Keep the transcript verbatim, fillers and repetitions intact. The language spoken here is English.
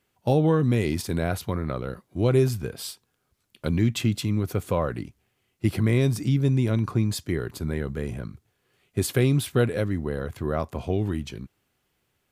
All were amazed and asked one another, "What is this?" A new teaching with authority. He commands even the unclean spirits, and they obey him. His fame spread everywhere throughout the whole region.